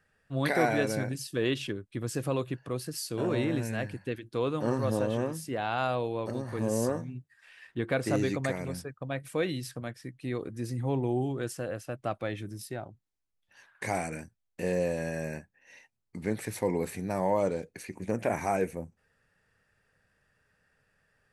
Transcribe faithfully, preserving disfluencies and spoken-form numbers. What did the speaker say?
muito ouvir assim o Cara, desfecho, que você falou que processou eles, né? Que ah, teve todo um processo aham, judicial, alguma coisa aham, assim. E eu quero saber teve, como é que cara. você, como é que foi isso, como é que, se- que desenrolou essa, essa etapa aí judicial. Cara, é... vendo o que você falou, assim, na hora, eu fiquei com tanta raiva.